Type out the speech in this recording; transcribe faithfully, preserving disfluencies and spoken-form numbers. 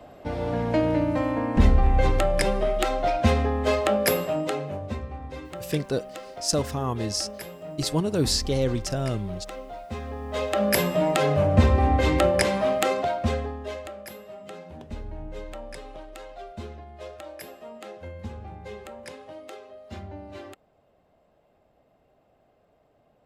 I think that self-harm is, is one of those scary terms.